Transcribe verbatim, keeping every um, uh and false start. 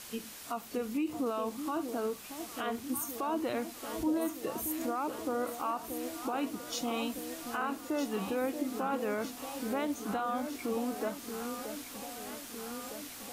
of the Wicklow Hotel, and his father pulled the strapper up by the chain after the dirty water went down through the